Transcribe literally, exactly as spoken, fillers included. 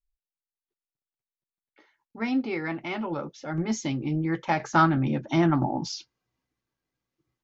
Reindeer and antelopes are missing in your taxonomy of animals.